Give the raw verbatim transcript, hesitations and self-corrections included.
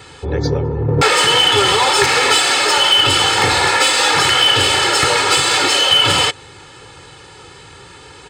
Next level.